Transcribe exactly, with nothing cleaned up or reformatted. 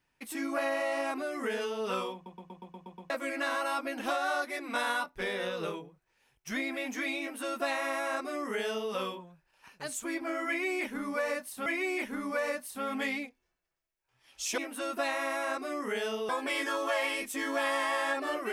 To Amarillo, every night I've been hugging my pillow, dreaming dreams of Amarillo, and sweet Marie who waits for me, who waits for me. Dreams of Amarillo, show me the way to Amarillo.